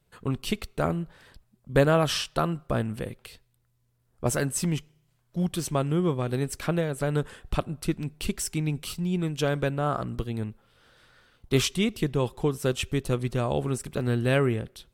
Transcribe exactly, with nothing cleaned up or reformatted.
und kickt dann Benner das Standbein weg. Was ein ziemlich gutes Manöver war, denn jetzt kann er seine patentierten Kicks gegen den Knien in Giant Bernard anbringen. Der steht jedoch kurze Zeit später wieder auf und es gibt eine Lariat.